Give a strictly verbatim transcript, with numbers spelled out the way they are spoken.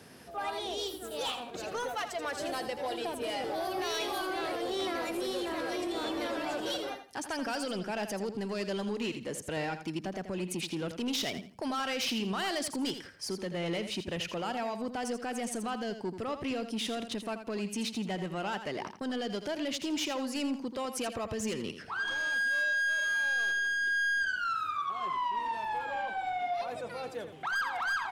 Poliție! Și cum face mașina de poliție? Asta în cazul în care ați avut nevoie de lămuriri despre activitatea polițiștilor timișeni. Cu mare și mai ales cu mic, sute de elevi și preșcolari au avut azi ocazia să vadă cu proprii ochișori ce fac polițiștii de adevăratelea. Unele dotări le știm și auzim cu toții aproape zilnic. Hai să facem!